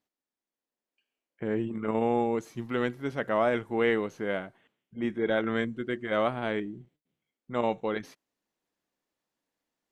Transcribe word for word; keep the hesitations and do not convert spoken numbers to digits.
Ey, no, simplemente te sacaba del juego, o sea, literalmente te quedabas ahí. No, pobrecito.